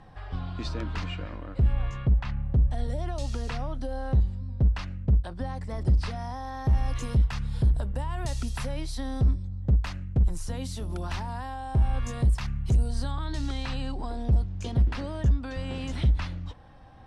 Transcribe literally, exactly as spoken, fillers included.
You staying for the show, or? A little bit older, a black leather jacket, a bad reputation, insatiable habits. He was on to me, one look and I couldn't breathe.